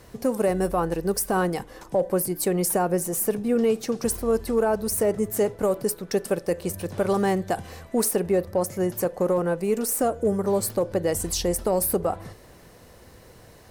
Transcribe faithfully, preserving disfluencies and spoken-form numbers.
u vreme vanrednog stanja. Opozicioni savez za Srbiju neće učestvovati u radu sednice protest u četvrtak ispred parlamenta. U Srbiji od posljedica koronavirusa umrlo sto pedeset šest osoba.